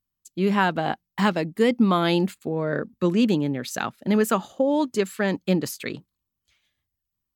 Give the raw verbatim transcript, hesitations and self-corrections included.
You have a have a good mind for believing in yourself. And it was a whole different industry.